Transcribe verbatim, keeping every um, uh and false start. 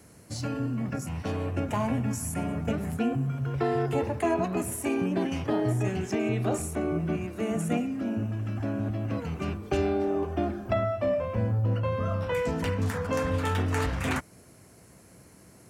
E carinho sempre fim, quebra a cama com esse negócio de você viver sem mim.